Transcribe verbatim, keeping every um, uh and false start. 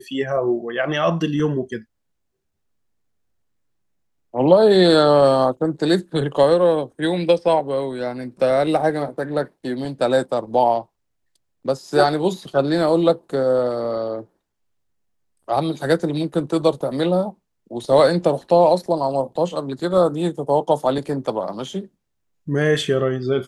فيها ويعني اقضي اليوم وكده. والله آه، عشان تلف في القاهرة في يوم ده صعب أوي، يعني أنت أقل حاجة محتاج لك يومين تلاتة أربعة. بس يعني بص خليني أقول لك آه، أهم الحاجات اللي ممكن تقدر تعملها، وسواء أنت رحتها أصلا أو ما رحتهاش قبل كده دي تتوقف عليك أنت بقى، ماشي. ماشي يا ريس زي